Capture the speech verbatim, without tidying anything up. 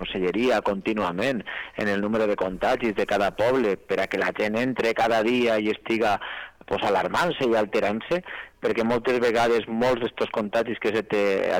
conselleria contínuament en el número de contagis de cada poble per a que la gent entre cada dia i estiga pues, alarmant-se i alterant-se, perquè moltes vegades molts d'estos contagis que se te